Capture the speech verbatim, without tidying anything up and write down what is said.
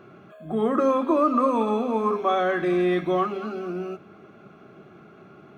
ಗುಡುಗು ನೂರ್ ಮಡಿಗೊಂಡ